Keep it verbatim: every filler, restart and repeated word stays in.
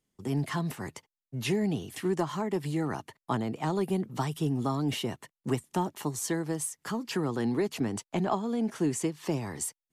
In comfort, journey through the heart of Europe on an elegant Viking longship with thoughtful service, cultural enrichment, and all-inclusive fares.